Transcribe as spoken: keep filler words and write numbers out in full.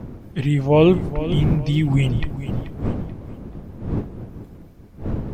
Revolve in the wind.